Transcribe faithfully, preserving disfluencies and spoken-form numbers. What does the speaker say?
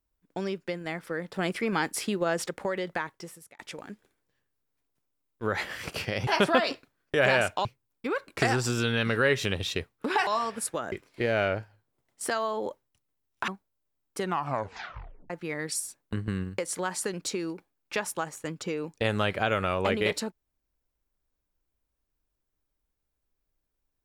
only been there for twenty-three months, he was deported back to Saskatchewan. Right. Okay. That's right. yeah. Yes, yeah. Because yeah. this is an immigration issue. All this was. Yeah. So, did not have five years. Mm-hmm. It's less than two, just less than two. And like, I don't know, like it, it took.